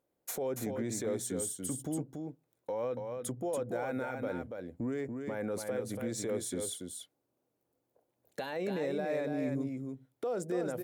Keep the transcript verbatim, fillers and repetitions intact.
four degrees Celsius tupu ọ tupu ọ daa n'abalị ruo minus five degrees Celsius. Ka anyị na-ele anya n'ihu, Thursday na